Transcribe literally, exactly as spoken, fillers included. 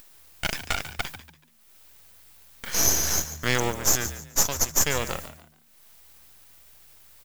因为我们是超级 chill 的。